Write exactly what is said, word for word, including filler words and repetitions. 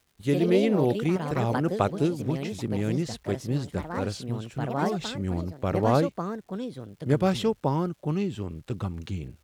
ییٚلہ مےٚ یہ نوکری ترٛاونہٕ پتہٕ وُچھ ز میٲنس پٔتمس دفترس منٛز چھنہٕ کٲنٛسہ میون پرواے، مےٚ باسیوو پان کُنُے زوٚن تہٕ غمگین۔